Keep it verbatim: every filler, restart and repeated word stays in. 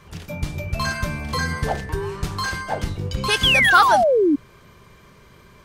Pick the Papa